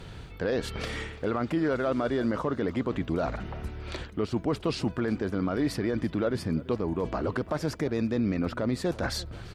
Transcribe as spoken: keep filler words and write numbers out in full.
tres. El banquillo del Real Madrid es mejor que el equipo titular. Los supuestos suplentes del Madrid serían titulares en toda Europa. Lo que pasa es que venden menos camisetas.